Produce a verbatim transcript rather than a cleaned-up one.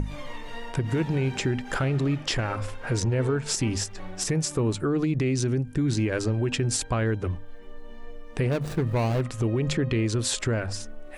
The good-natured, kindly chaff has never ceased since those early days of enthusiasm which inspired them. They have survived the winter days of stress